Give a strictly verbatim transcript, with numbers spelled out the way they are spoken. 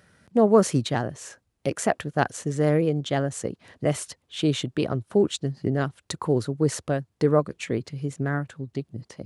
Nor was he jealous, except with that Caesarean jealousy, lest she should be unfortunate enough to cause a whisper derogatory to his marital dignity.